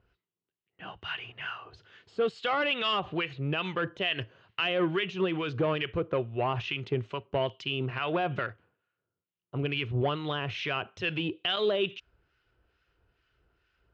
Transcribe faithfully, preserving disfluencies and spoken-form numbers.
Nobody knows. So starting off with number ten, I originally was going to put the Washington football team. However, I'm going to give one last shot to the L A